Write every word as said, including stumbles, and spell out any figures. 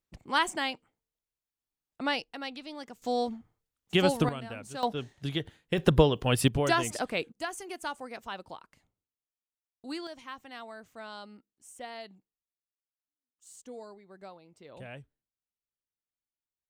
last night, am I am I giving like a full Give full us the rundown? rundown. So just the, the, hit the bullet points. The important Dust, things. Okay, Dustin gets off work at five o'clock. We live half an hour from said store we were going to. Okay.